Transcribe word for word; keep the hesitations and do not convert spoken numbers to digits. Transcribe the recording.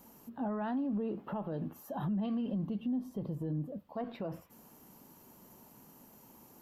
Arani Province are mainly indigenous citizens of Quechuas.